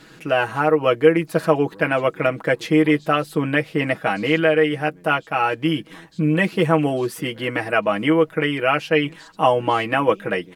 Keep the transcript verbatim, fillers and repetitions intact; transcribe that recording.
له هر وګړي څخه غوښتنه وکړم چې چیرې تاسو نښې نښانې لرئ حتی که عادي نښې هم اوسېږي مهرباني وکړئ راشئ او معاینه وکړئ